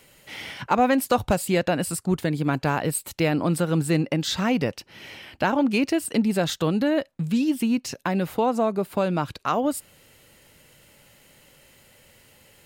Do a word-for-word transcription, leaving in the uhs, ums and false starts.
Aber wenn es doch passiert, dann ist es gut, wenn jemand da ist, der in unserem Sinn entscheidet. Darum geht es in dieser Stunde. Wie sieht eine Vorsorgevollmacht aus?